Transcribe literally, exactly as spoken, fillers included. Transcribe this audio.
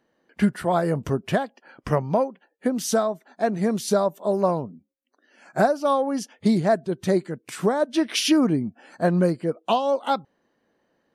to try and protect, promote himself and himself alone. As always, he had to take a tragic shooting and make it all up